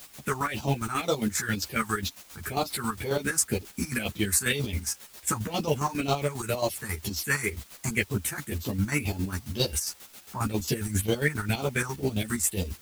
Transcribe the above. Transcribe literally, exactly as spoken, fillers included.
the right home and auto insurance coverage, the cost to repair this could eat up your savings. So bundle home and auto with Allstate to save and get protected from mayhem like this. Bundled savings vary and are not available in every state.